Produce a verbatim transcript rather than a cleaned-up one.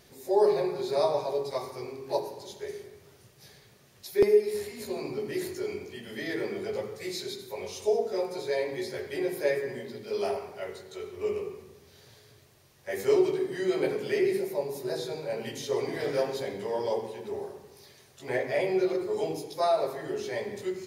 voor hen de zaal hadden trachten plat te spelen. Twee giechelende wichten die beweerden redactrices van een schoolkrant te zijn, wist hij binnen vijf minuten de laan uit te lullen. Hij vulde de uren met het legen van flessen en liep zo nu en dan zijn doorloopje door. Toen hij eindelijk rond twaalf uur zijn trucje